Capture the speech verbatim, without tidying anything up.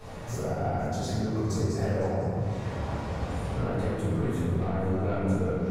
Uh, just in the look to his head on. When I came to Britain, I learned that